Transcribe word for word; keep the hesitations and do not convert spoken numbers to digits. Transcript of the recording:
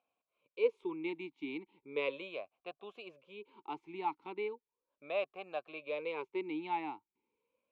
एह् सुन्ने दी चेन मैली ऐ ते तुस इसगी असली आखा दे ओ? में इत्थै नकली गैह्ने आस्तै नेईं आया।